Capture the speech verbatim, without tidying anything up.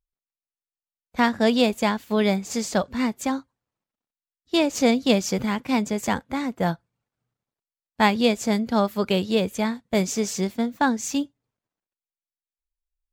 他和叶家夫人是手帕交，叶晨也是他看着长大的，把叶晨托付给叶家本是十分放心。